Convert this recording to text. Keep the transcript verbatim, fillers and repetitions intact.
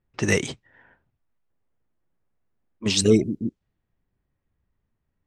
ابتدائي. مش زي